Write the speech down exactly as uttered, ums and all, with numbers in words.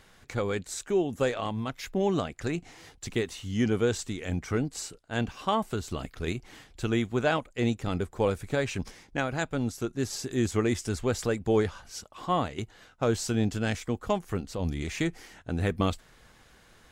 Co-ed school, they are much more likely to get university entrance and half as likely to leave without any kind of qualification. Now, it happens that this is released as Westlake Boys High hosts an international conference on the issue, and the headmaster